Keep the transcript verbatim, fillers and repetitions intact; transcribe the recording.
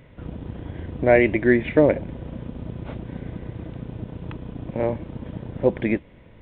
ninety degrees from it. Well, hope to get